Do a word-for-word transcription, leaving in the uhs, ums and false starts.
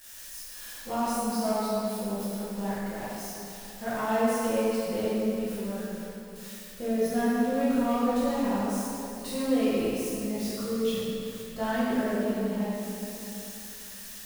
lost themselves in the folds of black dress. Her eyes gazed vaguely before her. There was none to recall her to the house. The two ladies, in their seclusion, dined early and had